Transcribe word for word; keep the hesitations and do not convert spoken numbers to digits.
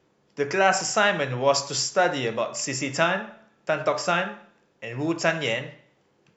The class assignment was to study about C C Tan, Tan Tock San, and Wu Tsai Yen.